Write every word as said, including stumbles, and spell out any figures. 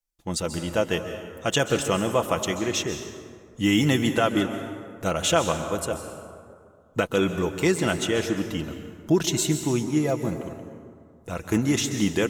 responsabilitate, acea persoană va face greșeli. E inevitabil, dar așa va învăța. Dacă îl blochezi în aceeași rutină, pur și simplu îi iei avântul. Dar când ești lider,